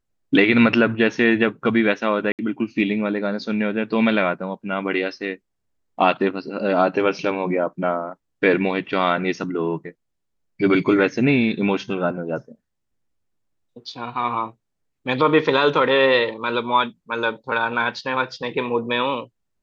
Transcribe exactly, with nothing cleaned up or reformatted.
लेकिन मतलब जैसे जब कभी वैसा होता है कि बिल्कुल फीलिंग वाले गाने सुनने होते हैं तो मैं लगाता हूँ अपना बढ़िया से आतिफ अस- आतिफ असलम हो गया अपना, फिर मोहित चौहान, ये सब लोगों के जो बिल्कुल वैसे नहीं इमोशनल गाने हो जाते हैं। अच्छा, हाँ हाँ। मैं तो अभी फिलहाल थोड़े मतलब मौज मतलब थोड़ा नाचने वाचने के मूड में हूँ।